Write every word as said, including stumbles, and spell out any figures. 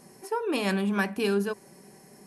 Mais ou menos, Matheus. Eu